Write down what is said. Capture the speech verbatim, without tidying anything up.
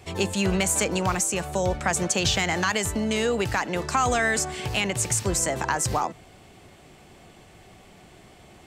if you missed it and you want to see a full presentation. And that is new. We've got new colors, and it's exclusive as well.